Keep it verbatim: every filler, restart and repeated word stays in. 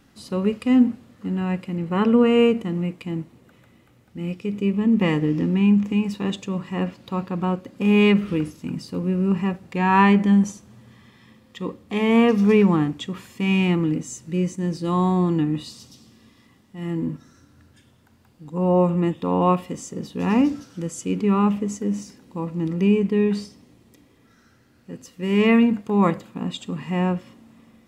So we can, you know, I can evaluate and we can make it even better. The main thing is for us to have talk about everything. So we will have guidance to everyone, to families, business owners, and government offices, right? The city offices, government leaders. That's very important for us to have